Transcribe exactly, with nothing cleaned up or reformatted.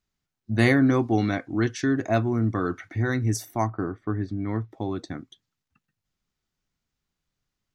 There Noble met Richard Evelyn Byrd preparing his Fokker for his North Pole attempt.